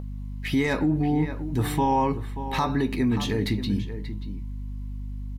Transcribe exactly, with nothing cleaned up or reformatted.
Pierre Ubu, The Fall, Public Image Ltd.